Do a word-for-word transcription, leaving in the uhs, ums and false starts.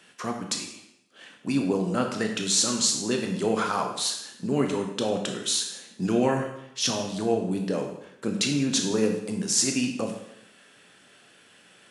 property. We will not let your sons live in your house, nor your daughters, nor shall your widow continue to live in the city of